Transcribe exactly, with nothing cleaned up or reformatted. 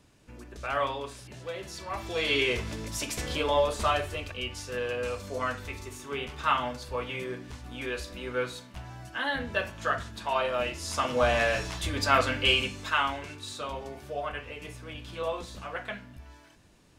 With the barrels, it weighs roughly sixty kilos, I think. It's uh, four hundred fifty-three pounds for you U S viewers. And that tractor tire is somewhere two thousand eighty pounds, so four hundred eighty-three kilos, I reckon.